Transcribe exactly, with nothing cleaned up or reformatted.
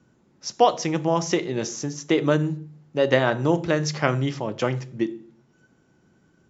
Sport Singapore said in a statement that there are no plans currently for a joint bid